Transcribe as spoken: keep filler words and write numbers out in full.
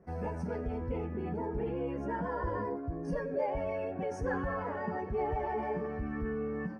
That's when you gave me the reason to make me smile again.